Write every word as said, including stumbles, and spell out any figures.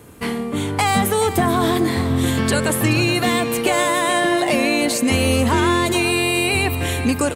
Ezután csak a szívet kell, és néhány év, mikor